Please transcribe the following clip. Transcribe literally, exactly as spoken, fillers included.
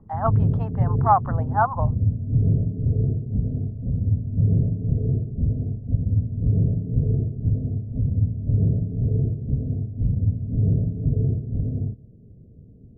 I hope you keep him properly humble.